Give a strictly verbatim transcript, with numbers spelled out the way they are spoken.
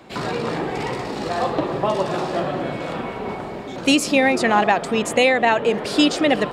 These hearings are not about tweets. They are about impeachment of the